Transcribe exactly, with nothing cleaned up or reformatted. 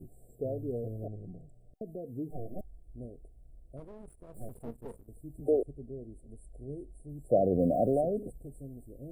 That visual note. Everyone starts to take the features and capabilities of this great free Saturday in Adelaide.